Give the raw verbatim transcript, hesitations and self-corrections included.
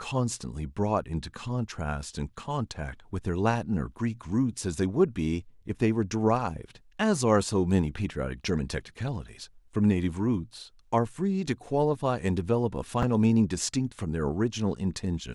constantly brought into contrast and contact with their Latin or Greek roots as they would be if they were derived, as are so many patriotic German technicalities, from native roots, are free to qualify and develop a final meaning distinct from their original intention.